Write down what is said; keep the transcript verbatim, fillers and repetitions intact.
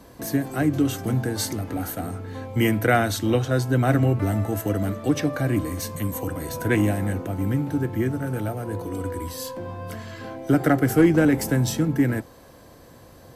Hay dos fuentes la plaza, mientras losas de mármol blanco forman ocho carriles en forma estrella en el pavimento de piedra de lava de color gris. La trapezoidal extensión tiene